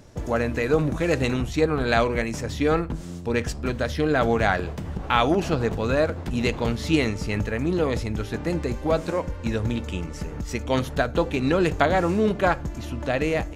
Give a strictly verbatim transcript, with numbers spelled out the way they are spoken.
cuarenta y dos mujeres denunciaron a la organización por explotación laboral, abusos de poder y de conciencia entre mil novecientos setenta y cuatro y dos mil quince. Se constató que no les pagaron nunca y su tarea